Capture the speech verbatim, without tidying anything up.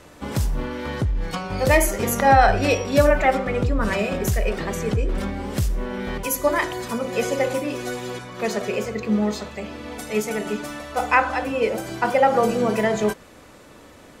तो गाइस इसका ये ये वाला ट्राइपॉड मैंने क्यों मंगाया है, इसका एक खासियत है, इसको ना हम लोग ऐसे करके भी कर सकते हैं, ऐसे करके मोड़ सकते हैं, तो ऐसे करके। तो आप अभी अकेला ब्लॉगिंग वगैरह जो